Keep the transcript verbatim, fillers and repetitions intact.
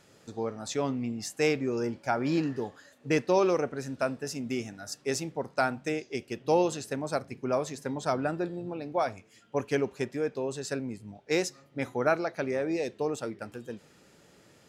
Gobernación, ministerio, del cabildo, de todos los representantes indígenas. Es importante eh, que todos estemos articulados y estemos hablando el mismo lenguaje, porque el objetivo de todos es el mismo, es mejorar la calidad de vida de todos los habitantes del país.